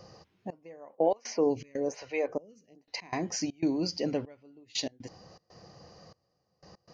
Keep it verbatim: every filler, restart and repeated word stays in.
There are also various vehicles and tanks used in the revolution.